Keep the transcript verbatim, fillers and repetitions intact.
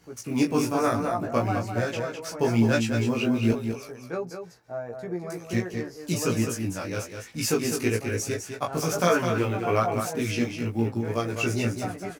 Nie pozwalamy upamiętniać, wspominać, mimo że miliony i sowiecki najazd, i sowieckie represje, a pozostałe miliony Polaków z tych ziem, które były okupowane przez Niemców.